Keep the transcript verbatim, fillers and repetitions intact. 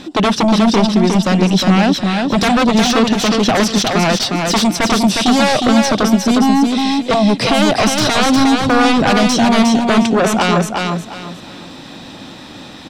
Der dürfte nicht richtig gewesen sein, denke ich mal. Und dann wurde die Show tatsächlich ausgestrahlt. Zwischen zweitausendvier und zweitausendsieben in U K, Australien, Polen, Argentinien und U S A.